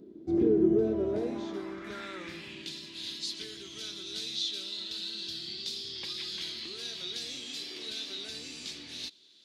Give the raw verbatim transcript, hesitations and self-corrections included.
Spirit of revelation. Spirit of revelation. Revelate, revelate.